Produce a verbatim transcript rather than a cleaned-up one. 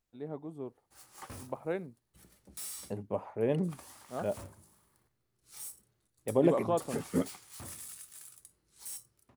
ليها جزر. البحرين. البحرين. ها؟ لا يا بقول لك يبقى قطر.